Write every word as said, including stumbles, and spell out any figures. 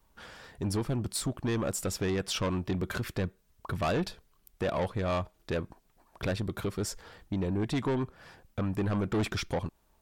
insofern Bezug nehmen, als dass wir jetzt schon den Begriff der Gewalt, der auch ja der gleiche Begriff ist wie in der Nötigung, ähm, den haben wir durchgesprochen.